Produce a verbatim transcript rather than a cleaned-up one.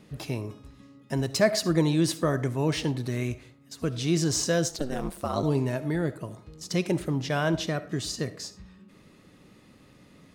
king. And the text we're going to use for our devotion today is what Jesus says to them following that miracle. It's taken from John chapter six.